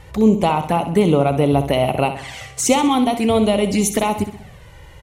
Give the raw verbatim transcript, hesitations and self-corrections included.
puntata dell'Ora della Terra. Siamo andati in onda registrati